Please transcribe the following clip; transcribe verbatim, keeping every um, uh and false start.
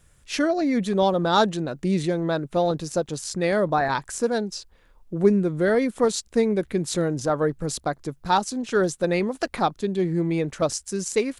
Surely you do not imagine that these young men fell into such a snare by accident, when the very first thing that concerns every prospective passenger is the name of the captain to whom he entrusts his safety.